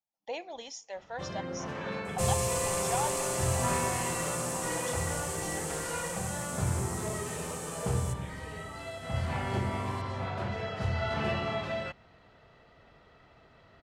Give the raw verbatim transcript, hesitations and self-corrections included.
They released their first episode, Alexis and John.